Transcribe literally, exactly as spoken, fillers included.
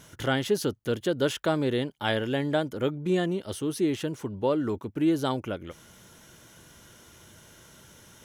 अठराशें सत्तर च्या दशकामेरेन आयर्लंडांत रग्बी आनी असोसिएशन फुटबॉल लोकप्रिय जावंक लागलो.